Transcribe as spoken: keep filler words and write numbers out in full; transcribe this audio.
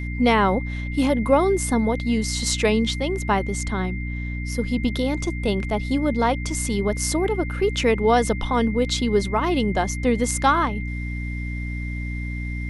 Now, he had grown somewhat used to strange things by this time, so he began to think that he would like to see what sort of a creature it was upon which he was riding thus through the sky.